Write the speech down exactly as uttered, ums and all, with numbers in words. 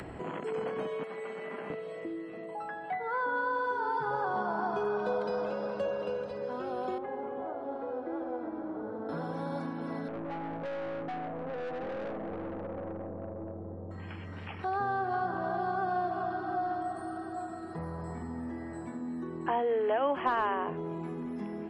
Aloha.